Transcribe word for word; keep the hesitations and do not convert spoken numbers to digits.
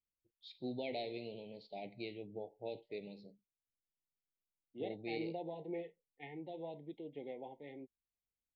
Scuba diving उन्होंने start की है जो बहुत फेमस है। यार वो भी। अहमदाबाद में, अहमदाबाद भी तो जगह है वहां पे।